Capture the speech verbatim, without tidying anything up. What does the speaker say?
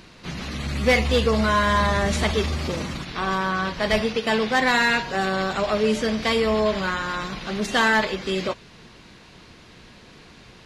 Vertigo nga sakit ko. Uh, kadagiti kalugarak, uh, aw-awison kayo nga agusar iti doktor.